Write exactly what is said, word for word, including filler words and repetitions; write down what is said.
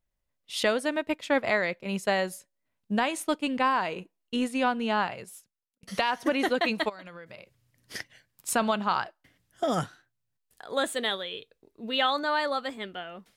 shows him a picture of Eric, and he says, nice looking guy, easy on the eyes. That's what he's looking for in a roommate. Someone hot. Huh. Listen, Ellie, we all know I love a himbo.